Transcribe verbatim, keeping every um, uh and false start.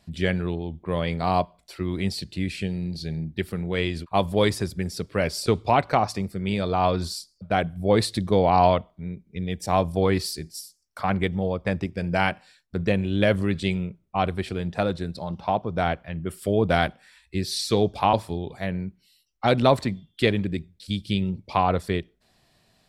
general growing up through institutions and different ways, our voice has been suppressed. So podcasting for me allows that voice to go out, and, and it's our voice. It's can't get more authentic than that. But then leveraging artificial intelligence on top of that and before that is so powerful. And I'd love to get into the geeking part of it